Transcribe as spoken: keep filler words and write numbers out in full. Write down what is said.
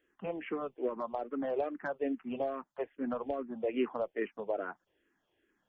تمام شد و به مردم اعلان کردیم که اینا قسم نرمال زندگی خود پیش ببره.